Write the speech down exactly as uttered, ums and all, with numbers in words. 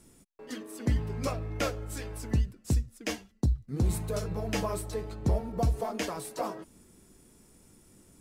It's weed, not nuts, it's weed, it's weed. Mister Bombastic, bomba fantasta.